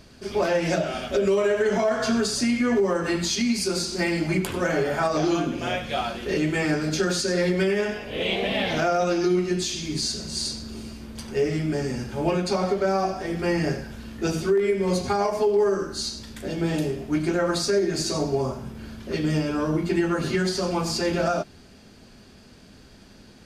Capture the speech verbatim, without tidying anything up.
Anoint every heart to receive your word. In Jesus' name we pray. Hallelujah. My God. Amen. The church say amen. Amen. Hallelujah, Jesus. Amen. I want to talk about, amen, the three most powerful words, amen, we could ever say to someone. Amen. Or we could ever hear someone say to us.